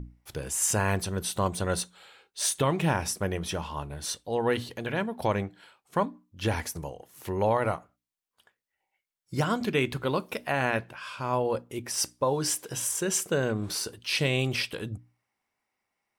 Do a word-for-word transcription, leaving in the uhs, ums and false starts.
of the SANS Internet Storm Center's Stormcast. My name is Johannes Ulrich and today I'm recording from Jacksonville, Florida. Jan today took a look at how exposed systems changed